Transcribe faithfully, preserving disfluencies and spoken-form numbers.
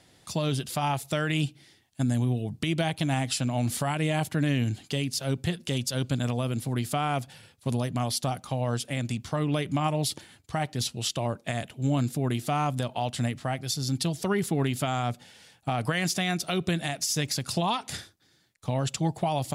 close at five thirty, and then we will be back in action on Friday afternoon. Gates pit gates open at eleven forty-five for the late model stock cars and the pro late models. Practice will start at one forty-five. They'll alternate practices until three forty-five. Uh, grandstands open at six o'clock. Cars Tour qualifying